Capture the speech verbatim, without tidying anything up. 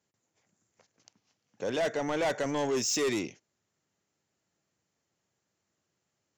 каляка маляка новые серии